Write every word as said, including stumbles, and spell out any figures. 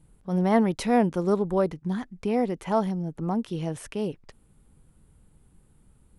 When the man returned, the little boy did not dare to tell him that the monkey had escaped.